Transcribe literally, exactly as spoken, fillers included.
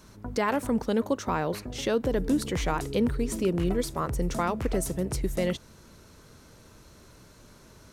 Data from clinical trials showed that a booster shot increased the immune response in trial participants who finished